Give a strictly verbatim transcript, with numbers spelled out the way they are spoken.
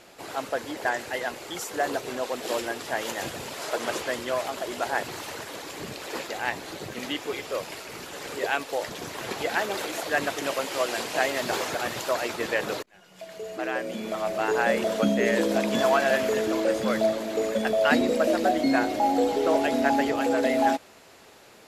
Ang Pagitan ay ang isla na pinokontrol ng China. Pagmasdan nyo ang kaibahan. Yan. Hindi po ito. Yan po. Yan ang isla na pinokontrol ng China na kung saan ito ay developed na. Maraming mga bahay, hotel, at ginawa na rin itong resort. At ayon pa sa balita, ito ay tatayuan na rin ng